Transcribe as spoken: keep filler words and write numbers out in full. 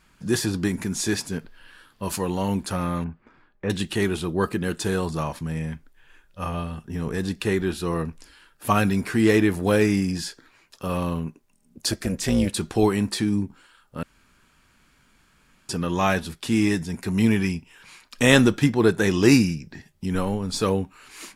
This has been consistent uh, for a long time. Educators are working their tails off, man. Uh, you know, educators are finding creative ways um, to continue to pour into uh, in the lives of kids and community and the people that they lead, you know. And so